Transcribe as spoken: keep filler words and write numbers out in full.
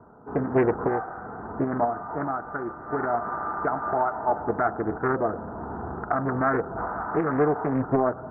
with of course the M I T splitter jump pipe off the back of the turbo. Um, you'll notice even little things like